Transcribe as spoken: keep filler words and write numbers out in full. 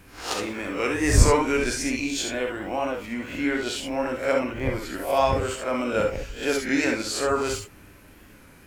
Amen. But it is so good to see each and every one of you here this morning, coming to be with your fathers, coming to just be in the service.